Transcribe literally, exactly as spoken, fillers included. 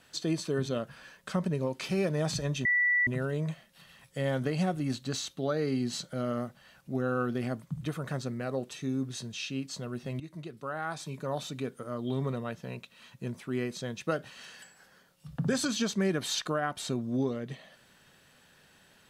States, there's a company called K and S Engineering, and they have these displays uh, where they have different kinds of metal tubes and sheets and everything. You can get brass, and you can also get uh, aluminum, I think, in three eighths inch. But this is just made of scraps of wood.